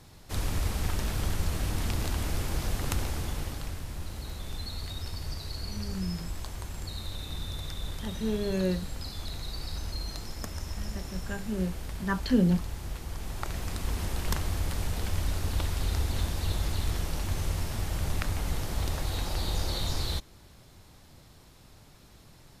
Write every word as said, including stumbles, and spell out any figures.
แต่คือแต่คือก็คือนับถือเนาะ